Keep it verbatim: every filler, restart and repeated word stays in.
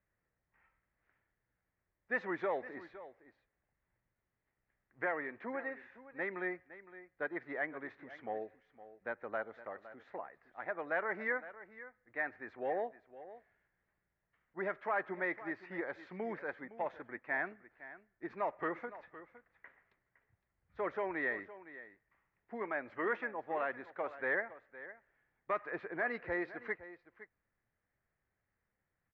This result is very intuitive, namely that if the angle is too small, that the ladder starts to slide. I have a ladder here against this wall. We have tried to make this here as smooth as we possibly can. It's not perfect, so it's only a poor man's version of what I discussed there. But in any case, the friction